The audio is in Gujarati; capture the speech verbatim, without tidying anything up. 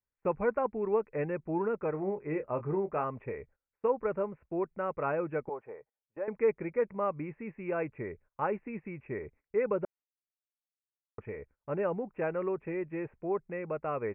સફળતાપૂર્વક એને પૂર્ણ કરવું એ અઘરું કામ છે. સૌપ્રથમ સ્પોર્ટના પ્રાયોજકો છે, જેમ કે ક્રિકેટમાં બીસીસીઆઈ છે, આઈસીસી છે, એ બધા છે અને અમુક ચેનલો છે જે સ્પોર્ટને બતાવે